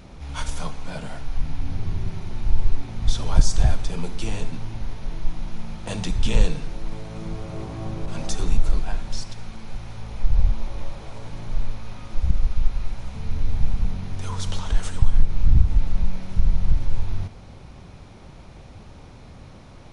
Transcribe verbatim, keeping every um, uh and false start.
I felt better. So I stabbed him again and again until he collapsed. There was blood everywhere.